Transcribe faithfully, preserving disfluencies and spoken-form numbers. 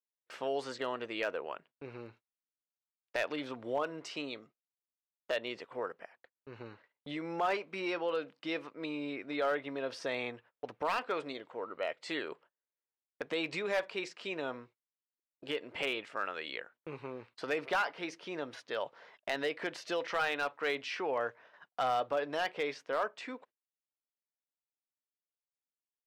Foles is going to the other one. Mm-hmm. That leaves one team that needs a quarterback. Mm-hmm. You might be able to give me the argument of saying, well, the Broncos need a quarterback too, but they do have Case Keenum getting paid for another year. Mm-hmm. So they've got Case Keenum still, and they could still try and upgrade, sure. Uh, but in that case, there are two